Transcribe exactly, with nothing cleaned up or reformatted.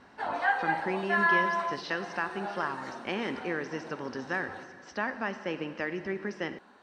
From premium gifts to show-stopping flowers and irresistible desserts, start by saving thirty-three percent.